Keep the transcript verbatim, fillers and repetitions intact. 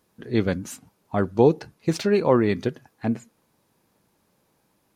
events are both history-oriented and